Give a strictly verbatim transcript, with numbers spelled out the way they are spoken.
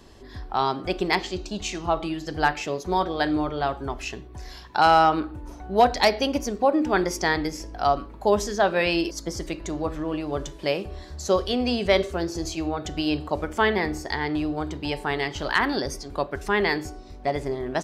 Um, they can actually teach you how to use the Black-Scholes model and model out an option. Um, what I think it's important to understand is um, courses are very specific to what role you want to play. So in the event, for instance, you want to be in corporate finance and you want to be a financial analyst in corporate finance, that is in an investment